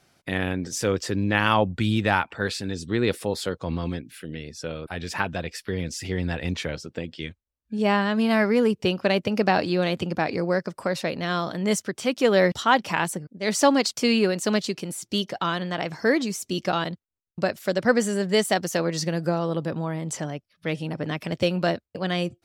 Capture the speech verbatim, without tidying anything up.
And so to now be that person is really a full circle moment for me. So I just had that experience hearing that intro. So thank you. Yeah, I mean, I really think when I think about you and I think about your work, of course, right now, and this particular podcast, like, there's so much to you and so much you can speak on and that I've heard you speak on. But for the purposes of this episode, we're just going to go a little bit more into like breaking up and that kind of thing. But when I